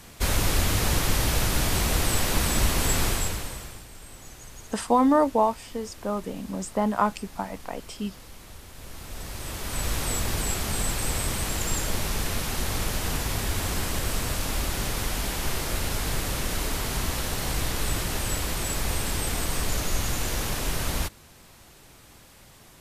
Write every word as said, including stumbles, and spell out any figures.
The former Walsh's building was then occupied by T.